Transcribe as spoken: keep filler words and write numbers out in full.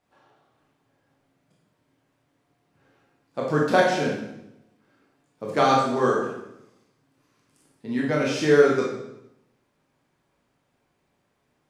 A protection of God's word. And you're going to share the